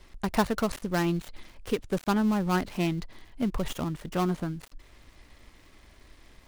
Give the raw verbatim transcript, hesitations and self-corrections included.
I cut across the range, kept the fun in my right hand, and pushed on for Jonathan's.